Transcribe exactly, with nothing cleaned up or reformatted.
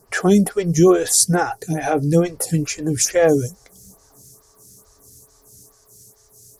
Trying to enjoy a snack I have no intention of sharing.